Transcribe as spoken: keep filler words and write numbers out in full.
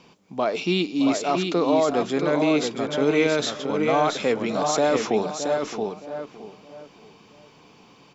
But he is, but after he all, is the after journalist all the notorious for not having a cell phone.